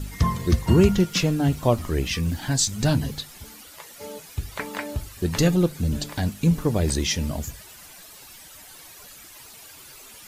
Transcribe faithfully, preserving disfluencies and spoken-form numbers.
The Greater Chennai Corporation has done it. The development and improvisation of